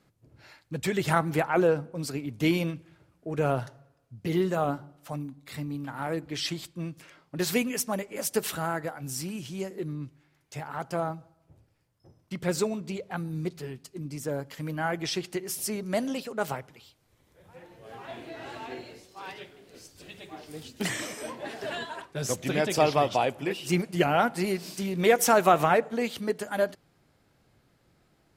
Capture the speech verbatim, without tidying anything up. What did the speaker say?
Natürlich haben wir alle unsere Ideen oder Bilder von Kriminalgeschichten. Und deswegen ist meine erste Frage an Sie hier im Theater: Die Person, die ermittelt in dieser Kriminalgeschichte, ist sie männlich oder weiblich? Das dritte Geschlecht. Das ich glaube, die Mehrzahl Geschlecht. war weiblich. Sie, ja, die, die Mehrzahl war weiblich mit einer